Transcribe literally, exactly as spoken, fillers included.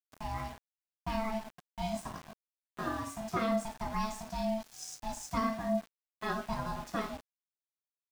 very, very amazing. Uh, sometimes if the residue is stubborn, I'll get a little tiny